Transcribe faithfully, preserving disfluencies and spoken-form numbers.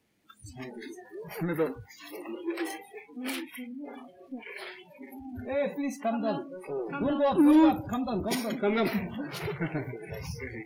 Hey, please come down. Don't go up, go up. Come down, come down. Come down.